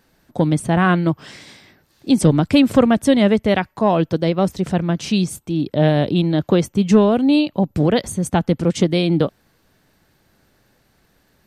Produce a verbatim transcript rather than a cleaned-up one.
come saranno. Insomma, che informazioni avete raccolto dai vostri farmacisti eh, in questi giorni, oppure se state procedendo